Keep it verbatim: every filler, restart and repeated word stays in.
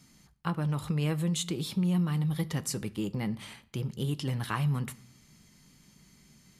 Aber noch mehr wünschte ich mir, meinem Ritter zu begegnen, dem edlen Raimund.